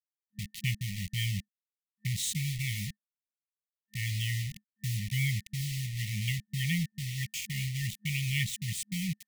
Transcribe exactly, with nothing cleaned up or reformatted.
the people within the C D, and you are going forward with a new printing for which uh, there's been a nice response.